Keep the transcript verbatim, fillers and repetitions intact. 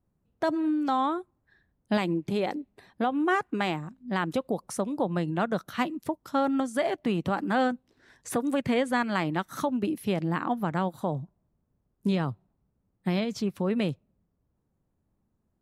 tâm nó lành thiện, nó mát mẻ, làm cho cuộc sống của mình nó được hạnh phúc hơn, nó dễ tùy thuận hơn. Sống với thế gian này nó không bị phiền não và đau khổ nhiều. Đấy, chi phối mình.